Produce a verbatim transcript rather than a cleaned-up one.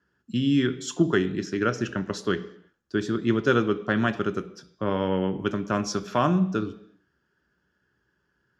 и скукой, если игра слишком простой. То есть и вот этот вот поймать вот этот э, в этом танце фан,